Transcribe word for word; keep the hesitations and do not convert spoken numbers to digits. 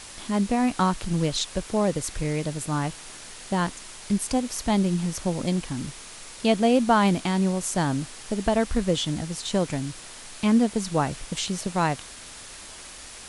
had very often wished before this period of his life that, instead of spending his whole income, he had laid by an annual sum for the better provision of his children and of his wife if she survived.